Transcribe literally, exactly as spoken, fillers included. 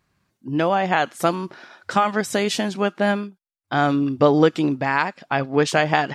know I had some conversations with them. Um, but looking back, I wish I had